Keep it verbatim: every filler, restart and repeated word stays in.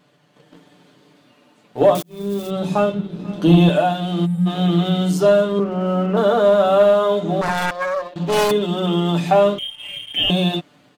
وبالحق أنزلناه وبالحق